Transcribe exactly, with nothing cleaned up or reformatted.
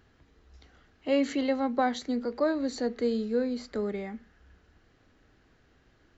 эйфелева башня какой высоты ее история